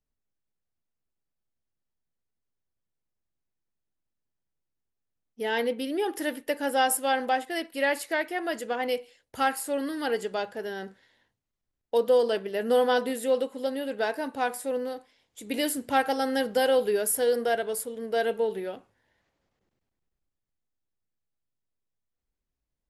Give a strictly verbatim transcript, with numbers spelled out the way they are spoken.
Yani bilmiyorum, trafikte kazası var mı başka, da hep girer çıkarken mi acaba? Hani park sorunu mu var acaba kadının? O da olabilir. Normal düz yolda kullanıyordur belki ama park sorunu. Çünkü biliyorsun park alanları dar oluyor. Sağında araba, solunda araba oluyor.